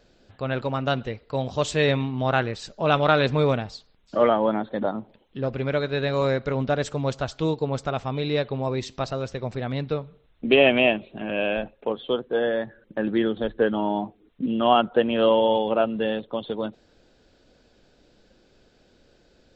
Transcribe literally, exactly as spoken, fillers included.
Con el comandante, con José Morales. Hola Morales, muy buenas. Hola, buenas, ¿qué tal? Lo primero que te tengo que preguntar es cómo estás tú, cómo está la familia, cómo habéis pasado este confinamiento. Bien, bien. Eh, por suerte el virus este no, no ha tenido grandes consecuencias